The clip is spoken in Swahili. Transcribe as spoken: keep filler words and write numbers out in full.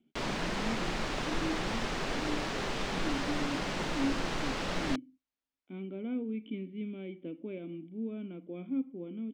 Angalau wiki nzima itakuwa ya mvua na kwa hapo wanao